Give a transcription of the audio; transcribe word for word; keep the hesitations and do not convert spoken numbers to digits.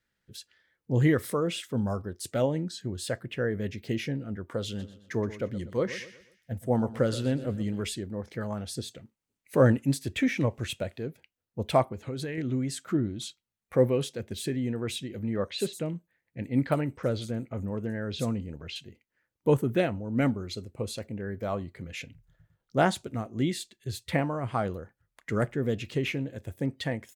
We'll hear first from Margaret Spellings, who was Secretary of Education under President George W. Bush and former president of the University of North Carolina System. For an institutional perspective, we'll talk with Jose Luis Cruz, provost at the City University of New York System and incoming president of Northern Arizona University. Both of them were members of the Post-Secondary Value Commission. Last but not least is Tamara Heiler, Director of Education at the think tank